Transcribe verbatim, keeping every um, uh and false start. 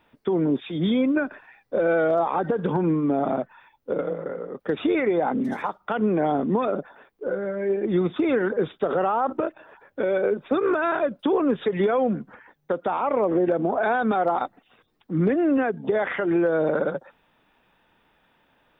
تونسيين عددهم كثير، يعني حقا يثير الاستغراب. ثم تونس اليوم تتعرض إلى مؤامرة من الداخل